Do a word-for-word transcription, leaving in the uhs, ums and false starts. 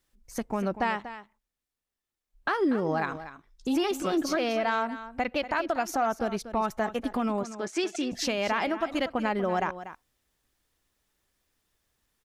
secondo, secondo te? te? Allora, allora sii sincera, perché tanto la so la tua risposta, che ti conosco. Sii sincera e non partire con allora.